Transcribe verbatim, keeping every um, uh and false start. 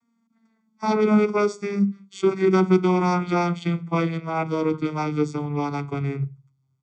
همینایی خواستین شد یه دفعه دوران جمع شیم پای این مردا رو توی مجلسمون وا نکنین.